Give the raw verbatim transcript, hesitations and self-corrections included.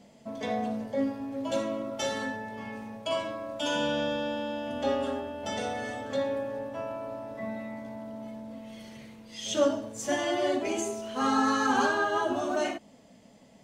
Що це